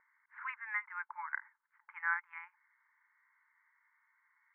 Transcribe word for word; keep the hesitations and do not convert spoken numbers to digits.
Sweep him into a corner. Thenardier.